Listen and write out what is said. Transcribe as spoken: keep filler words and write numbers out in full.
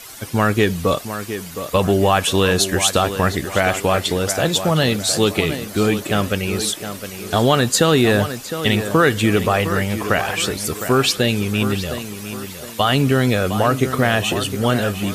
Stock market, bu market bu bubble watch list or stock market crash watch list. I just want to just look at good companies. I want to tell you and encourage you to buy during a crash. That's the first thing you need to know. Buying during a market crash is one of the